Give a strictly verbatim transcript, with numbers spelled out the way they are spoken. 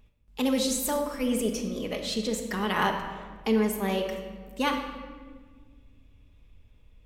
And it was just so crazy to me that she just got up and was like, yeah,